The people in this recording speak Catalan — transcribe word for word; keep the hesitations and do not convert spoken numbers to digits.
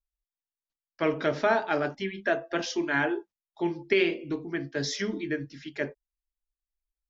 Pel que fa a l'activitat personal, conté documentació identificativa.